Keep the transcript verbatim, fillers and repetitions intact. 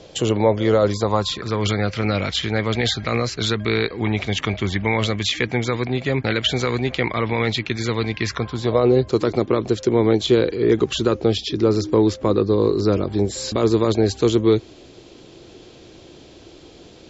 żeby mogli realizować założenia trenera. Czyli najważniejsze dla nas, żeby uniknąć kontuzji, bo można być świetnym zawodnikiem, najlepszym zawodnikiem, ale w momencie, kiedy zawodnik jest kontuzjowany, to tak naprawdę w tym momencie jego przydatność dla zespołu spada do zera, więc bardzo ważne jest to, żeby